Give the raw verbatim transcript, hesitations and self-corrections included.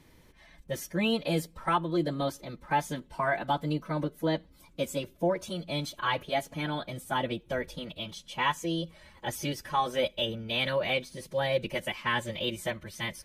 The screen is probably the most impressive part about the new Chromebook Flip. It's a fourteen inch I P S panel inside of a thirteen inch chassis. ASUS calls it a Nano Edge display because it has an eighty-seven percent